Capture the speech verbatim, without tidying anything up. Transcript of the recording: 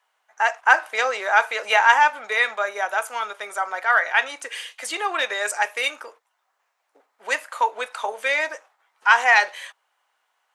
I, I feel you. I feel, yeah, I haven't been, but yeah, that's one of the things I'm like, all right, I need to, because you know what it is? I think with co- with COVID, I had